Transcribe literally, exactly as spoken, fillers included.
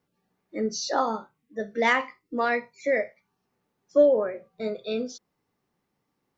and saw the black mark jerk forward an inch.